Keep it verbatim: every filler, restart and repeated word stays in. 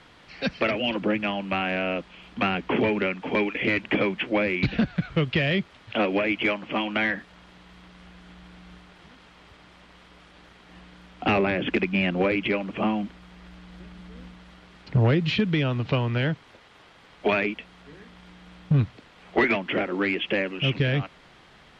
but I want to bring on my uh, my quote-unquote head coach, Wade. Okay. Uh, Wade, you on the phone there? I'll ask it again. Wade, you on the phone? Wade should be on the phone there. Wade? Hmm. We're going to try to reestablish. Okay.